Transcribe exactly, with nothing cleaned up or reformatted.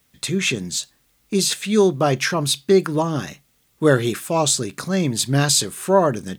institutions is fueled by Trump's big lie, where he falsely claims massive fraud in the